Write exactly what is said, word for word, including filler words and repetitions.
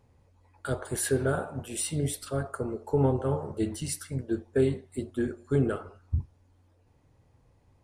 Après cela du Sinustra comme commandant des districts de Pei et de Runan.